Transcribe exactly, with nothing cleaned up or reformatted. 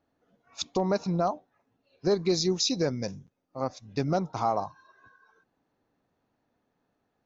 Feṭṭuma tenna: D argaz-iw s idammen ɣef ddemma n ṭṭhara.